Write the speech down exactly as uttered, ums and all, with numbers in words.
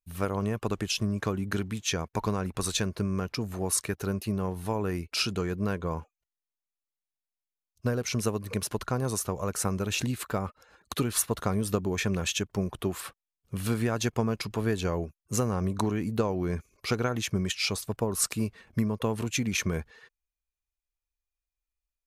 W Weronie podopieczni Nicoli Grbicia pokonali po zaciętym meczu włoskie Trentino Volley trzy do jednego. Najlepszym zawodnikiem spotkania został Aleksander Śliwka, który w spotkaniu zdobył osiemnaście punktów. W wywiadzie po meczu powiedział: za nami góry i doły, przegraliśmy Mistrzostwo Polski, mimo to wróciliśmy.